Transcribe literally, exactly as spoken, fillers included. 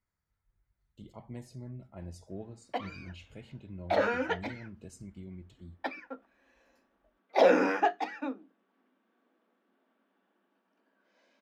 Die Abmessungen eines Rohres und die entsprechenden Normen definieren dessen Geometrie.